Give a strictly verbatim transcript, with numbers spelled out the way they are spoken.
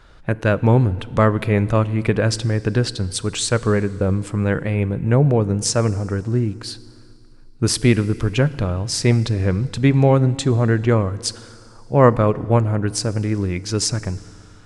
At that moment, Barbicane thought he could estimate the distance which separated them from their aim at no more than seven hundred leagues. The speed of the projectile seemed to him to be more than two hundred yards, or about one hundred seventy leagues a second.